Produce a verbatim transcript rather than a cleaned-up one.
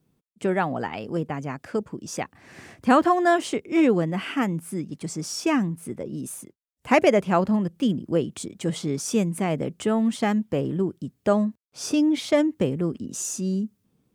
就让我来为大家科普一下。条通呢是日文的汉字，也就是巷子的意思。台北的条通的地理位置就是现在的中山北路以东，新生北路以西。